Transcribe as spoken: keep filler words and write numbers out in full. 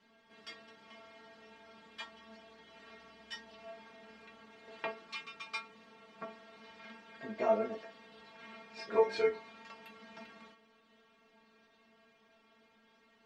Go, isn't it? It's got to.